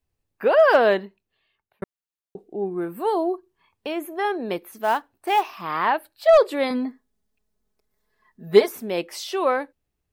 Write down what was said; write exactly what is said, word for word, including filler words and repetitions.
Good! Urevu is the mitzvah to have children. This makes sure